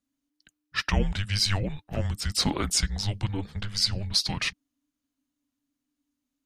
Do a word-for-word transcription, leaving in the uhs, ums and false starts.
Sturmdivision, womit sie zur einzigen so benannten Division des deutschen